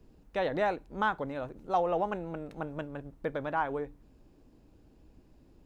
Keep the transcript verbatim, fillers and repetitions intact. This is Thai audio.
แกอยากได้มากกว่านี้เหรอเราเราว่ามันมันมันมันมันเป็นไปไม่ได้เว้ย